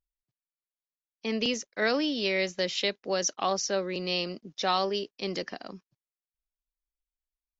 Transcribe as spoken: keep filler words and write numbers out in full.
In these early years the ship was also renamed "Jolly Indico".